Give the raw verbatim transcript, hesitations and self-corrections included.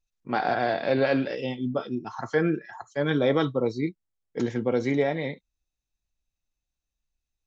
ما ال- ال- يعني الب- ال- حرفيا حرفيا اللعيبه البرازيل اللي في البرازيل يعني